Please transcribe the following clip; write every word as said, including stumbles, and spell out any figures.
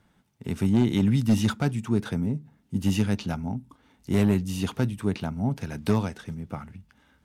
Et voyez, et lui, il désire pas du tout être aimé, il désire être l'amant, et elle, elle désire pas du tout être l'amante, elle adore être aimée par lui.